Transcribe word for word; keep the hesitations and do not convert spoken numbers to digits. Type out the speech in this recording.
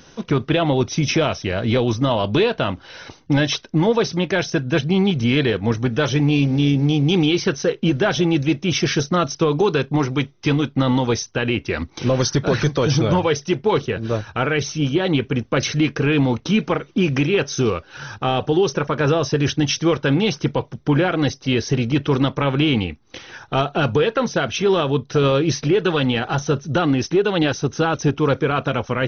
Вот прямо вот сейчас я, я узнал об этом. Значит, новость, мне кажется, это даже не неделя, может быть, даже не, не, не, не месяца, и даже не две тысячи шестнадцатого года, это может быть тянуть на новость столетия. Новость эпохи точно. Новость эпохи. Да. Россияне предпочли Крыму Кипр и Грецию. А полуостров оказался лишь на четвертом месте по популярности среди турнаправлений. А об этом сообщило вот исследование, асоци... данные исследования Ассоциации туроператоров России.